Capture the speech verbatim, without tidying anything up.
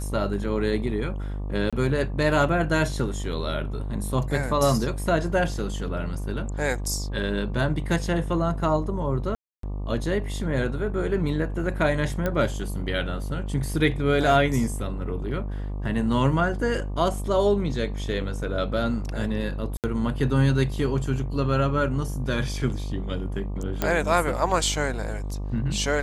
sadece oraya giriyor. Ee, böyle beraber ders çalışıyorlardı. Hani sohbet falan da Evet. yok. Sadece ders çalışıyorlar mesela. Evet. Ee, ben birkaç ay falan kaldım orada. Acayip işime yaradı ve böyle milletle de kaynaşmaya başlıyorsun bir yerden sonra. Çünkü sürekli böyle aynı Evet. insanlar oluyor. Hani normalde asla olmayacak bir şey mesela. Ben Evet. hani atıyorum Makedonya'daki o çocukla beraber nasıl ders çalışayım hani teknoloji Evet abi olmasa. ama şöyle evet. Hı hı. Şöyle